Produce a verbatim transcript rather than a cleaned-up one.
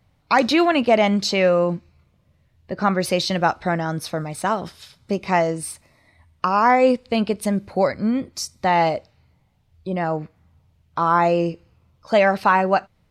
I do want to get into the conversation about pronouns for myself, because I think it's important that, you know, I clarify what